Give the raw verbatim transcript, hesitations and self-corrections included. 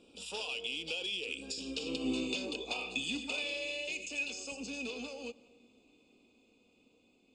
Froggy ninety-eight. You play ten songs in a row.